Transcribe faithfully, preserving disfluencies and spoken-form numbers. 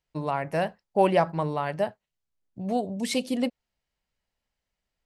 yapmalılardı, foul yapmalılardı. Bu bu şekilde